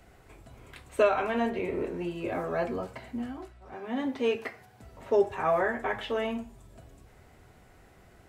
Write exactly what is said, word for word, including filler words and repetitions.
So I'm gonna do the uh, red look now. I'm gonna take Full Power actually.